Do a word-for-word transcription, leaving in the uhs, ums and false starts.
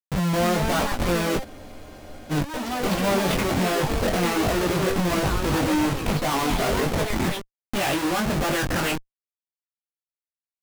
more of that for performance goodness and a little bit more acidity to balance out your thickness. Yeah, you want the butter coming